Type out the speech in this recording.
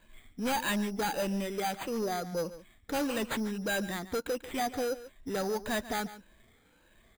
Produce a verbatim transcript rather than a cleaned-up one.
nye anyigba enelia tso ɣea gbɔ, ke ɣletinyigba gãtɔ kekeake le wo katã